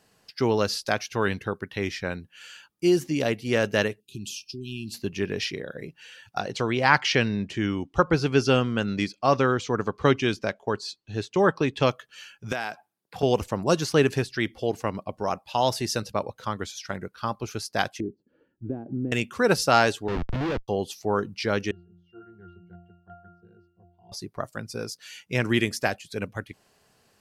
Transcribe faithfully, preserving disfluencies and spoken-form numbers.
textualist statutory interpretation is the idea that it constrains the judiciary. Uh, it's a reaction to purposivism and these other sort of approaches that courts historically took that pulled from legislative history, pulled from a broad policy sense about what Congress is trying to accomplish with statutes, that many criticized were vehicles for judges asserting their subjective preferences or policy preferences and reading statutes in a particular